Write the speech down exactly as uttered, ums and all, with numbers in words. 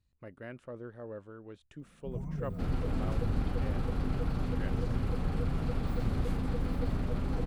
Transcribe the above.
My grandfather, however, was too full of trouble to allow him to end.